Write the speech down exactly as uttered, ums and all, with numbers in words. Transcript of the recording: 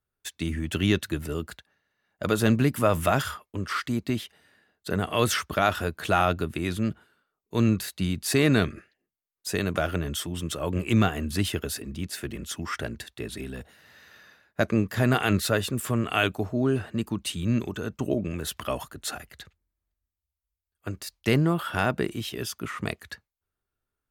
dehydriert gewirkt, aber sein Blick war wach und stetig, seine Aussprache klar gewesen, und die Zähne, Zähne waren in Susans Augen immer ein sicheres Indiz für den Zustand der Seele, hatten keine Anzeichen von Alkohol, Nikotin oder Drogenmissbrauch gezeigt. Und dennoch habe ich es geschmeckt.